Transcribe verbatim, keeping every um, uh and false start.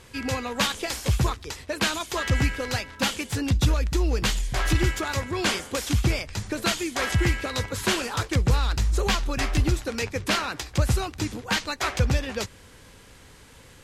On a rocket, but fuck it. It's not our fault that we collect ducats and enjoy doing it. So you try to ruin it, but you can't. Cause every race, creed, color, pursuing it, I can rhyme. So I put it to use to make a dime. But some people act like I committed a